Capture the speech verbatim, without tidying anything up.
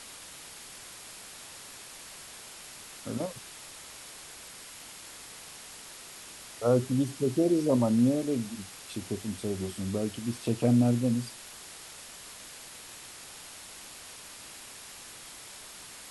Öyle mi? Belki biz çekeriz ama niye öyle bir şey kötümser ediyorsun? Belki biz çekenlerdeniz.